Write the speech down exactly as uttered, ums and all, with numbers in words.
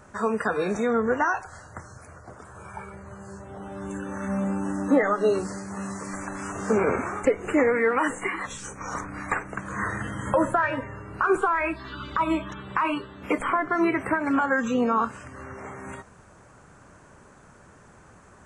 Homecoming, do you remember that? Here, let me, let me take care of your mustache. Oh, sorry. I'm sorry. I, I, it's hard for me to turn the mother gene off.